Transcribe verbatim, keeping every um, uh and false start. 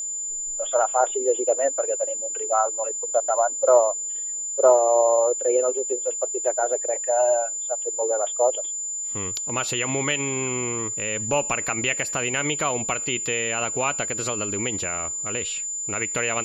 no serà fàcil, lògicament, perquè tenim un rival molt important davant, però, però traient els últims dos partits a casa crec que s'han fet molt bé les coses. Mm. Home, si hi ha un moment eh, bo per canviar aquesta dinàmica, un partit eh, adequat, aquest és el del diumenge, Aleix. Una victòria davant